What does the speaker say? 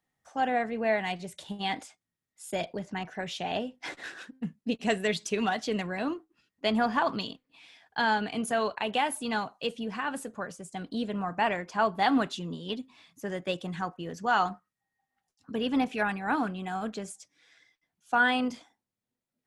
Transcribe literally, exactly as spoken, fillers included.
clutter everywhere and I just can't sit with my crochet because there's too much in the room, then he'll help me. Um, and so I guess, you know, if you have a support system, even more better, tell them what you need so that they can help you as well. But even if you're on your own, you know, just find